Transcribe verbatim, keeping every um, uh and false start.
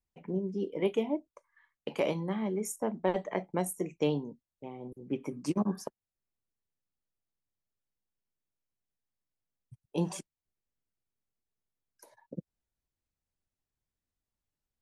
مين دي رجعت كأنها لسه بادئة تمثل تاني، يعني بتديهم ص- انت